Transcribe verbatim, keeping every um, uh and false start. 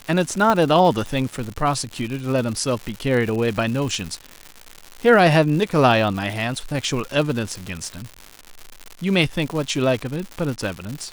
and it's not at all the thing for the prosecutor to let himself be carried away by notions. Here I have Nikolai on my hands with actual evidence against him. You may think what you like of it, but it's evidence.